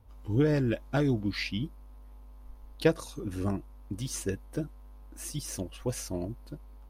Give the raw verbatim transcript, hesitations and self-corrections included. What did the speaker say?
Ruelle Aobuchi, quatre-vingt-dix-sept, six cent soixante